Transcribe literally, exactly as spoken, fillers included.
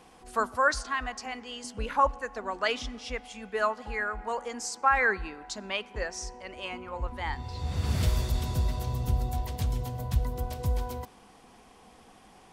For first-time attendees, we hope that the relationships you build here will inspire you to make this an annual event.